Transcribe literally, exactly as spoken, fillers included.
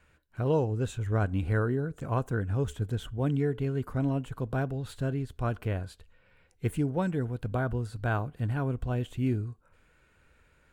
Hello, this is Rodney Harrier, the author and host of this one-year daily chronological Bible studies podcast. If you wonder what the Bible is about and how it applies to you,